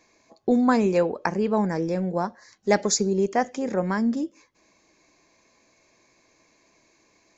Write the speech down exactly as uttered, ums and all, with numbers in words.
Un manlleu arriba a una llengua, la possibilitat que hi romangui